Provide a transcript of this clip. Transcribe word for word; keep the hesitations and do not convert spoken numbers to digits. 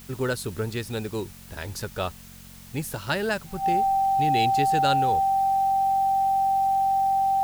కూడా శుభ్రం చేసినందుకు థ్యాంక్స్ అక్కా. నీ సహాయం లేకపోతే నేనేం చేసేదాన్నో.